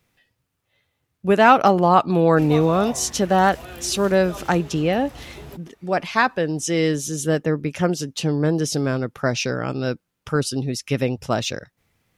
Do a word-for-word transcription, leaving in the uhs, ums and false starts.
Without a lot more nuance to that sort of idea, what happens is, is that there becomes a tremendous amount of pressure on the person who's giving pleasure.